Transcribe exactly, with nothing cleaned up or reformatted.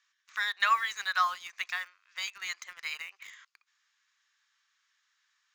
For no reason at all, you think I'm vaguely intimidating.